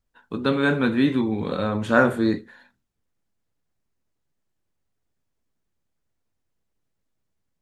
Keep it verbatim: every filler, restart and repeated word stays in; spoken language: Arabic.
قدام ريال مدريد ومش عارف ايه.